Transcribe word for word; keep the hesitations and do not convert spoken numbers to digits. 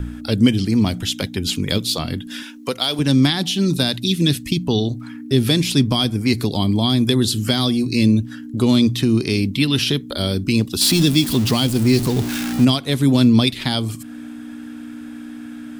Admittedly, my perspective is from the outside, but I would imagine that even if people eventually buy the vehicle online, there is value in going to a dealership, uh, being able to see the vehicle, drive the vehicle. Not everyone might have